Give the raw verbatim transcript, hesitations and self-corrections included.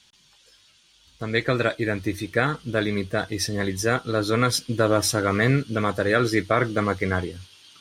També caldrà identificar, delimitar i senyalitzar les zones d'abassegament de materials i parc de maquinària.